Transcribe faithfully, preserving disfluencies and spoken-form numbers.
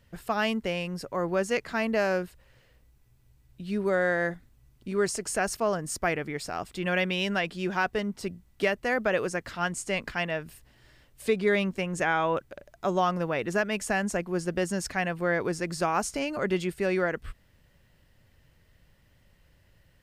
find things, or was it kind of you were you were successful in spite of yourself? Do you know what I mean? Like you happened to get there, but it was a constant kind of figuring things out along the way. Does that make sense? Like was the business kind of where it was exhausting, or did you feel you were at a